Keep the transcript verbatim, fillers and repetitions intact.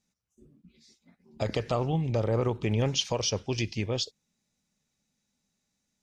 Aquest àlbum de rebre opinions força positives.